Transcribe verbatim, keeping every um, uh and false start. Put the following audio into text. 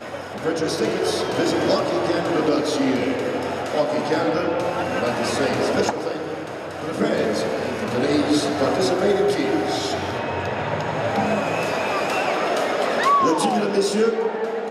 Purchase tickets, visit hockey canada dot c a. Hockey Canada, I'd like to say a special thank you to the fans and today's participating teams. Le team, messieurs.